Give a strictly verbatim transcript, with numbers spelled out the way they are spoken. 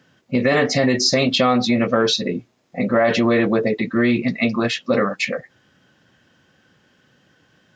He then attended Saint John's University and graduated with a degree in English literature.